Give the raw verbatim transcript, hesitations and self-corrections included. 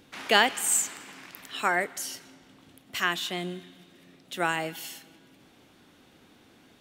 Guts, heart, passion, drive.